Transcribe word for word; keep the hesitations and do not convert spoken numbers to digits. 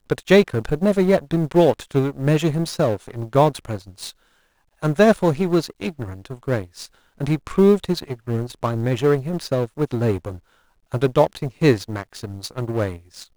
But Jacob had never yet been brought to measure himself in God's presence, and therefore he was ignorant of grace, and he proved his ignorance by measuring himself with Laban, and adopting his maxims and ways.